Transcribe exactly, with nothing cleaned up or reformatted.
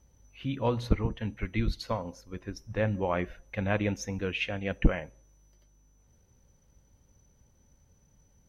He also wrote and produced songs with his then-wife, Canadian singer Shania Twain.